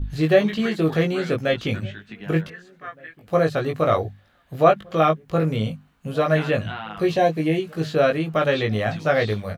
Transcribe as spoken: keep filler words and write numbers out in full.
जिदाइनथि जौथाइनि जोबनायथिं British public फरायसालिफोराव ward क्लाबफोरनि नुजानायजों फैसा गैयै गोसोआरि बादायलायनाया जागायदोंमोन।